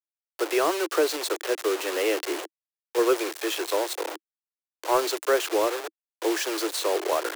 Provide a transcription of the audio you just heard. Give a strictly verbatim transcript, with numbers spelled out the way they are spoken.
But the omnipresence of heterogeneity, or living fishes also, ponds of fresh water, oceans of salt water,